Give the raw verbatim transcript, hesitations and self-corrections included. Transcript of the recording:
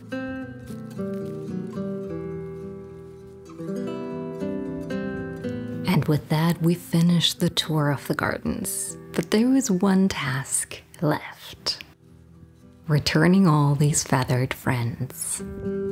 And with that, we finished the tour of the gardens. But there was one task left: returning all these feathered friends.